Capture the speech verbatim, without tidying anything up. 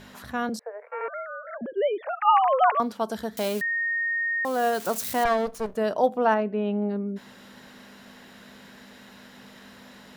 Afghaanse regering handvatten gegeven. Dat geld, de opleiding.